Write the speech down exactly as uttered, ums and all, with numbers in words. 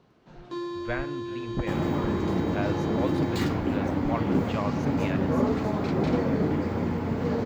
Van Leeuwen has also been noted as a modern jazz pianist.